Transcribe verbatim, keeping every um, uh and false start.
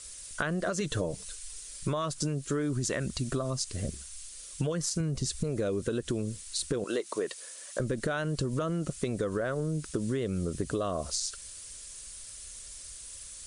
And as he talked, Marston drew his empty glass to him, moistened his finger with a little spilt liquid, and began to run the finger round the rim of the glass.